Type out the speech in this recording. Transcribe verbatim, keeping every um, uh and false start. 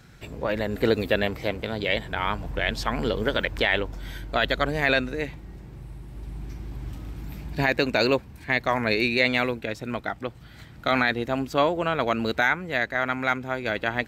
Quay lên cái lưng cho anh em xem cho nó dễ. Đó, một rễ xoắn lượng rất là đẹp trai luôn. Rồi cho con thứ hai lên thứ hai tương tự luôn, hai con này y gan nhau luôn, trời xanh màu cặp luôn. Con này thì thông số của nó là hoành mười tám và cao năm mươi lăm thôi. Rồi cho hai